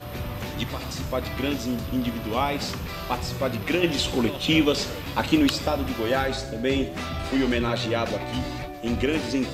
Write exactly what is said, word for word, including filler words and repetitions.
de participar de grandes individuais, participar de grandes coletivas. Aqui no estado de Goiás também fui homenageado aqui em grandes encontros.